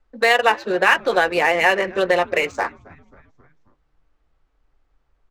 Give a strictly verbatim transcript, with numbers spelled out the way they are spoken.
ver la ciudad todavía eh, adentro de la presa.